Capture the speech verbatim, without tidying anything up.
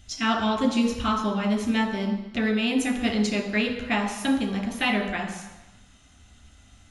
To out all the juice possible by this method, the remains are put into a grape press, something like a cider press.